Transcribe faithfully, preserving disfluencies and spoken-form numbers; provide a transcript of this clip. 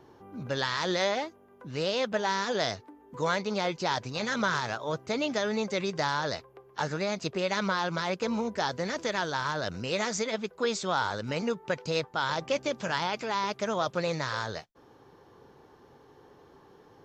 Blale, ve blale. Guarding al chatting na mara, o tening garunin teridale. Altrimenti per mal mai che mucca da naturale, mera serve quesual, menu per te pa, che te praia clacro a penale.